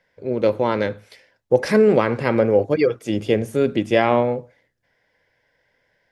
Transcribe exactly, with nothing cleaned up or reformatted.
物的话呢，我看完他们，我会有几天是比较